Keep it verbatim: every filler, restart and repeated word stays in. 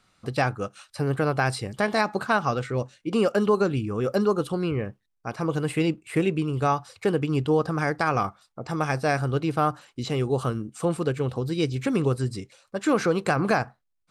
的价格才能赚到大钱。但是大家不看好的时候，一定有 N 多个理由，有 N 多个聪明人啊，他们可能学历学历比你高，挣的比你多，他们还是大佬啊，他们还在很多地方以前有过很丰富的这种投资业绩，证明过自己。那这种时候你敢不敢